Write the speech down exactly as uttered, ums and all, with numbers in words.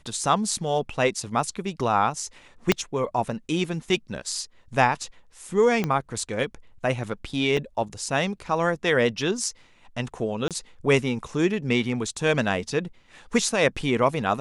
to some small plates of Muscovy glass which were of an even thickness, that, through a microscope, they have appeared of the same colour at their edges and corners where the included medium was terminated, which they appeared of in other